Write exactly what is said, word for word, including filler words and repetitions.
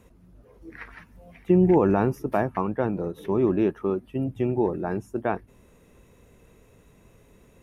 经过兰斯白房站的所有列车均经过兰斯站。